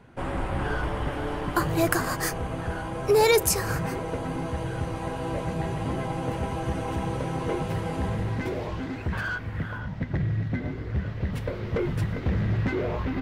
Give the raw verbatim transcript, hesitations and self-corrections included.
あれがネルちゃん。